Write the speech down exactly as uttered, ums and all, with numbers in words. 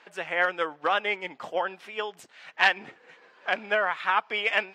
of hair and they're running in cornfields and and they're happy and